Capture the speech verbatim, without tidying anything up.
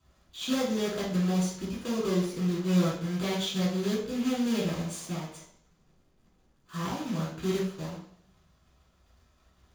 She had lived at the most beautiful rose in the world, and that she had looked in her mirror and said, "I am more beautiful."